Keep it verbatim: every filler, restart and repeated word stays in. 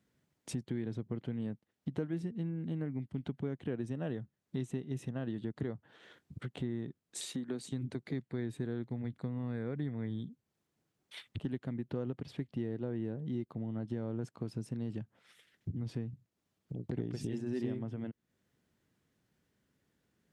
si tuviera esa oportunidad. Y tal vez en, en algún punto pueda crear escenario, ese escenario, yo creo, porque sí lo siento que puede ser algo muy conmovedor y muy que le cambie toda la perspectiva de la vida y de cómo uno ha llevado las cosas en ella. No sé, Ok, pero pues sí, ese sería sí. más o menos.